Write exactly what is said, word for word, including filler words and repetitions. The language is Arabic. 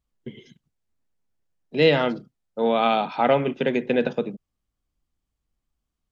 ليه يا عم؟ هو حرام الفرق التانية تاخد؟